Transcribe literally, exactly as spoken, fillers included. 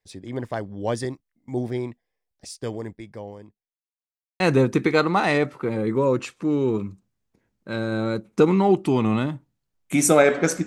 Even if I wasn't moving, I still wouldn't be going. É, deve ter pegado uma época, igual, tipo, estamos no outono, né? Que são épocas que